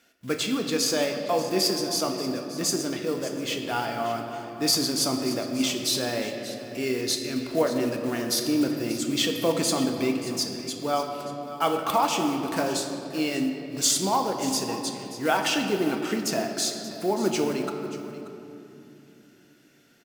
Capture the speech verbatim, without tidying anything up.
But you would just say, oh, this isn't something that, this isn't a hill that we should die on. This isn't something that we should say is important in the grand scheme of things. We should focus on the big incidents. Well, I would caution you because in the smaller incidents, you're actually giving a pretext for majority